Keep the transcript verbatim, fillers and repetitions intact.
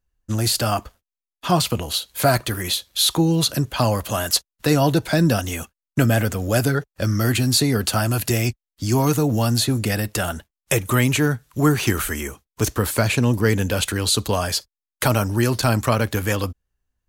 stop. Hospitals, factories, schools, and power plants, they all depend on you. No matter the weather, emergency, or time of day, you're the ones who get it done. At Grainger, we're here for you with professional-grade industrial supplies. Count on real-time product availability.